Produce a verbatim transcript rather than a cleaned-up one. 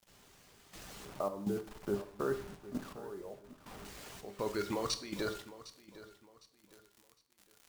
Um, this, this first tutorial will focus mostly just mostly just mostly just mostly just